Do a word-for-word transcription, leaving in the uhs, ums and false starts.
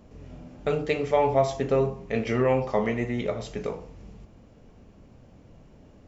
Ng Teng Fong Hospital and Jurong Community Hospital